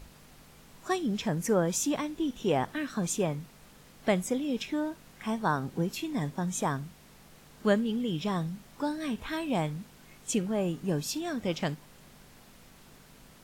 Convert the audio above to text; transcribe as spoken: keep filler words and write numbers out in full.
欢迎乘坐西安地铁二号线，本次列车开往潍区南方向。文明礼让，关爱他人，请为有需要的乘